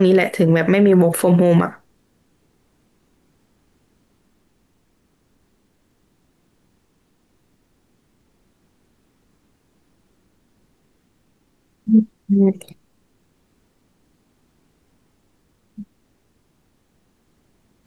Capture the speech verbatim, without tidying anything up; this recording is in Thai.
นี่แหละถึงแบบไม่มี work from home อ่ะอืม